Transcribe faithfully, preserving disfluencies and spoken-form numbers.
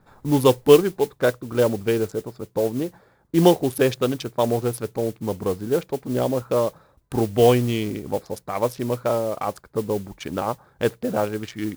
Но за първи път, както гледам от две хиляди и десета световни, имах усещане, че това може да е световното на Бразилия, защото нямаха пробойни в състава си, имаха адската дълбочина. Ето те даже виж